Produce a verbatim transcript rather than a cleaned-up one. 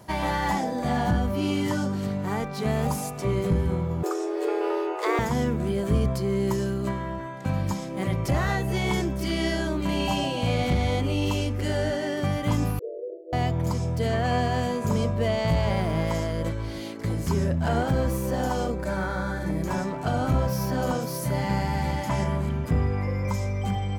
I love you, I just do, I really do, and it doesn't do me any good. In fact, it does me bad, 'cause you're oh so gone and I'm oh so sad.